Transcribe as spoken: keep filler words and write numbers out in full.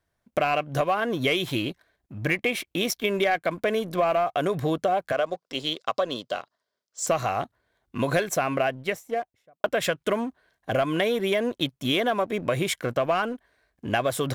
प्रारब्धवान् यैः British east India company द्वारा अनुभूता करमुक्तिः अपनीता। सः मुघल्साम्राज्यस्य शपथशत्रुं रम्नैरियन् इत्येनमपि बहिष्कृतवान्। नवसुधा